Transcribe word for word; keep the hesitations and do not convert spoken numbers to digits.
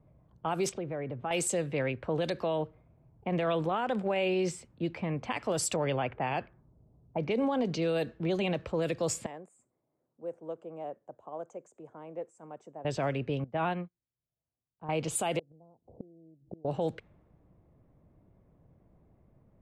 obviously very divisive, very political, and there are a lot of ways you can tackle a story like that. I didn't want to do it really in a political sense with looking at the politics behind it. So much of that is already being done. I decided not to do a whole